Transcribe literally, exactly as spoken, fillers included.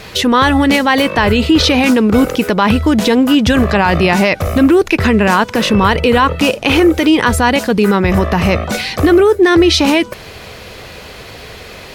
शुमार होने वाले तारीखी शहर नमरूद की तबाही को जंगी जुर्म करार दिया है। नमरूद के खंडरात का शुमार इराक के अहम तरीन आसार कदीमा में होता है। नमरूद नामी शहर